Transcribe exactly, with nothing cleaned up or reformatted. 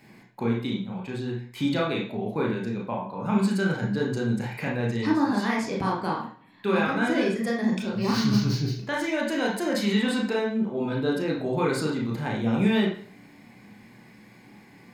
规定哦，就是提交给国会的这个报告，他们是真的很认真的在看待这件事情。他们很爱写报告。对啊，那这也是真的很重要。但是因为这个这个其实就是跟我们的这个国会的设计不太一样，因为